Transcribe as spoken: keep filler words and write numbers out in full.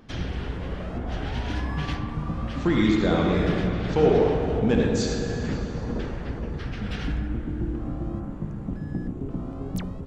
Freeze down in four minutes.